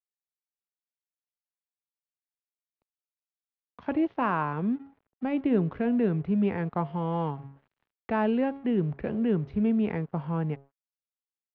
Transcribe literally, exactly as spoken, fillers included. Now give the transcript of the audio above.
ข้อที่สามไม่ดื่มเครื่องดื่มที่มีแอลกอฮอล์การเลือกดื่มเครื่องดื่มที่ไม่มีแอลกอฮอล์เนี่ย